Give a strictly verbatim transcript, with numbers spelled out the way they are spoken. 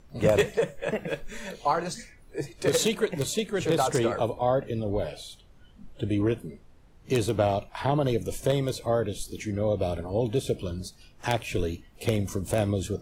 Get it? Artists. The secret, the secret history of art in the West to be written is about how many of the famous artists that you know about in all disciplines actually came from families with